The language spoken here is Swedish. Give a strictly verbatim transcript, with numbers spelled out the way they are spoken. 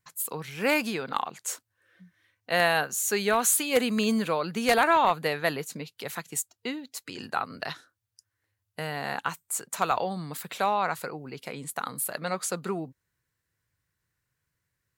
och regionalt. Eh, så jag ser i min roll, delar av det väldigt mycket faktiskt utbildande. Eh, att tala om och förklara för olika instanser, men också bro